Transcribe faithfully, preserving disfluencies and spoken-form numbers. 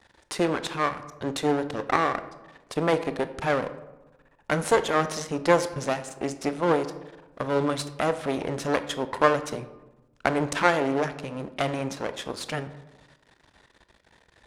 too much heart and too little art to make a good poet, and such art as he does possess is devoid of almost every intellectual quality and entirely lacking in any intellectual strength.